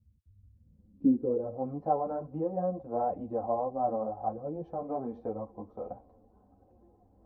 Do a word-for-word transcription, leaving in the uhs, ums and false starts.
بیگانه‌ها می‌توانند بیایند و ایده‌ها و راه‌حل‌هایشان را به اشتراک بگذارند.